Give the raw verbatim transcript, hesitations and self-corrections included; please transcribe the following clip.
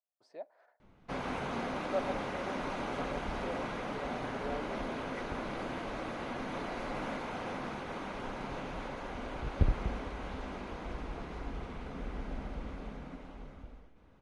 Rusia.